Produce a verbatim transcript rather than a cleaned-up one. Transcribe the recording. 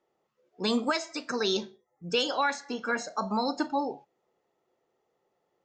Linguistically, they are speakers of multiple